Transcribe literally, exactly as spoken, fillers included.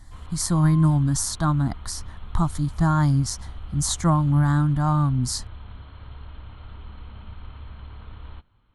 He saw enormous stomachs, puffy thighs, and strong round arms.